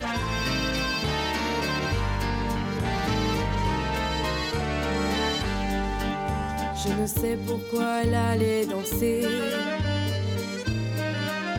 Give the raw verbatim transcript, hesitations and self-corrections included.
Je ne sais pourquoi elle allait danser.